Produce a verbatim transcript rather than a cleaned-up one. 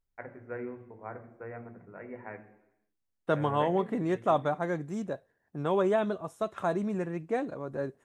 عارف ازاي يطبخ، عارف ازاي يعمل اي حاجه. طب ما هو ولكن ممكن مش يطلع بحاجة جديدة، ان هو يعمل قصات حريمي للرجالة.